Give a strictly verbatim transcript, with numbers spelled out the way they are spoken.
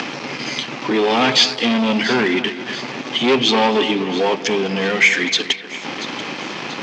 Relaxed and unhurried, he absolved that he would walk through the narrow streets of